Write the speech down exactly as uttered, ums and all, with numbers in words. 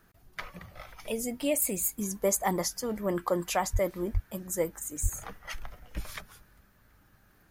Eisegesis is best understood when contrasted with exegesis.